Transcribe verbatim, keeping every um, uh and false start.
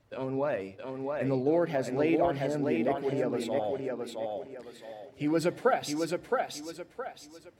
own way, own way. And the Lord has and laid Lord on him the iniquity of us all. He was oppressed. He was oppressed. He was oppressed.